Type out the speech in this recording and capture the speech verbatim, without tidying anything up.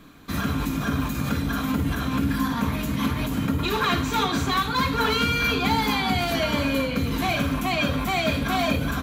有喊受伤来鼓励耶！